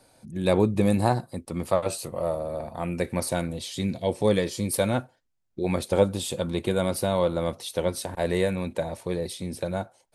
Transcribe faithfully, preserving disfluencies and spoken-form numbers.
لابد منها. انت ما ينفعش تبقى عندك مثلا عشرين او فوق العشرين سنة وما اشتغلتش قبل كده مثلا، ولا ما بتشتغلش حاليا وانت فوق العشرين سنة.